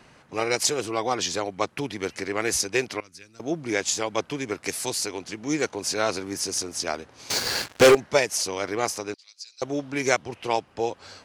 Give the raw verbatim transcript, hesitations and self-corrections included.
Una relazione sulla quale ci siamo battuti perché rimanesse dentro l'azienda pubblica e ci siamo battuti perché fosse contribuita e considerata servizio essenziale. Per un pezzo è rimasta dentro l'azienda pubblica, purtroppo